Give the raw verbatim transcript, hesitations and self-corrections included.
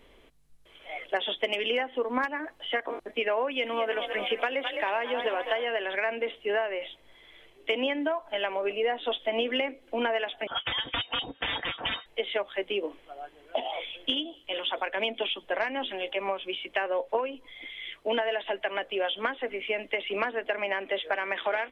La sostenibilidad urbana se ha convertido hoy en uno de los principales caballos de batalla de las grandes ciudades, teniendo en la movilidad sostenible una de las ese objetivo. Y en los aparcamientos subterráneos, en el que hemos visitado hoy, una de las alternativas más eficientes y más determinantes para mejorar